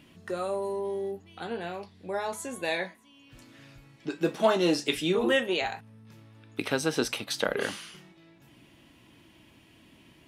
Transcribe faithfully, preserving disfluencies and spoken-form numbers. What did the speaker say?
go, I don't know, where else is there? The, the point is, if you... Bolivia. Because this is Kickstarter,